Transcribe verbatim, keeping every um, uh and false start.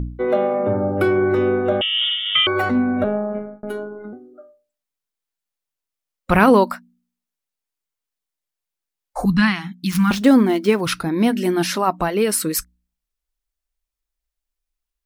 Пролог. Худая, изможденная девушка медленно шла по лесу,